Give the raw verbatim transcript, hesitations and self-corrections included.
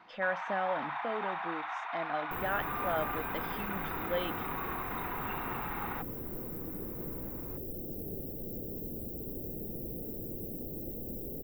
carousel and photo booths and a yacht club with a huge lake.